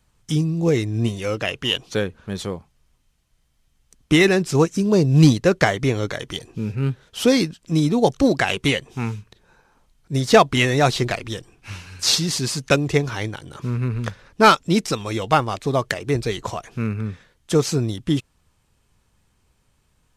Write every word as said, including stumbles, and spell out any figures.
因为你而改变。对，没错。别人只会因为你的改变而改变。嗯哼。所以你如果不改变，嗯，你叫别人要先改变，其实是登天还难啊。嗯哼哼。那你怎么有办法做到改变这一块？嗯哼。就是你必须